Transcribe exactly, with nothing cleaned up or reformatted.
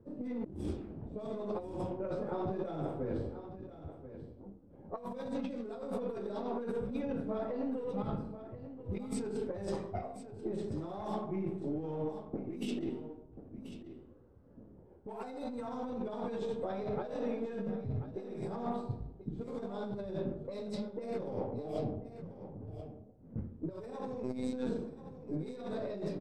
Sondern auch, dass die Ernte Dank ist. Auch wenn sich im Laufe der Jahre viel verändert hat, dieses Fest ist nach wie vor wichtig. Vor einigen Jahren gab es bei Aldingen im Herbst sogenannte Entdeckerwochen. In der Werbung hieß es, wer der